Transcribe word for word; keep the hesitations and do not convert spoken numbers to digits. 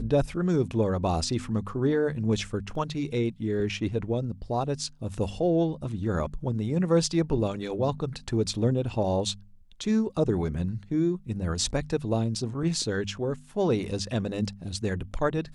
Death removed Laura Bassi from a career in which for twenty-eight years she had won the plaudits of the whole of Europe when the University of Bologna welcomed to its learned halls two other women who, in their respective lines of research, were fully as eminent as their departed